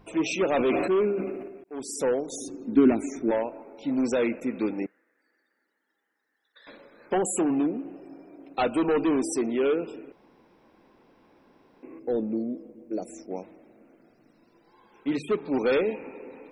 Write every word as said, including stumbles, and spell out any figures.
réfléchir avec eux au sens de la foi qui nous a été donnée. Pensons-nous à demander au Seigneur en nous la foi? Il se pourrait